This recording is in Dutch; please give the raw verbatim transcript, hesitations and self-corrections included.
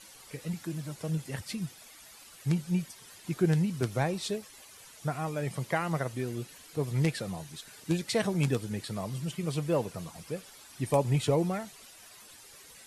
En die kunnen dat dan niet echt zien. Niet, niet, die kunnen niet bewijzen, naar aanleiding van camerabeelden, dat er niks aan de hand is. Dus ik zeg ook niet dat er niks aan de hand is. Misschien was er wel wat aan de hand. Hè? Je valt niet zomaar.